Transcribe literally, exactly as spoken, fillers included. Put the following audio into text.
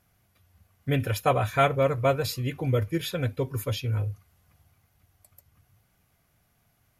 Mentre estava a Harvard va decidir convertir-se en actor professional.